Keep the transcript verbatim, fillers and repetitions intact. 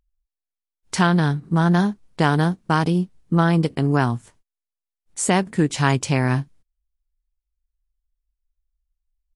Tana, mana, dana, body, mind and wealth. Sab kuch hai tara.